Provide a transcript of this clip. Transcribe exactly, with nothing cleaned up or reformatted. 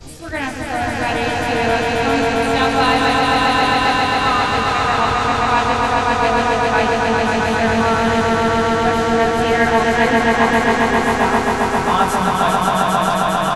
We're going to have to get ready to stop by.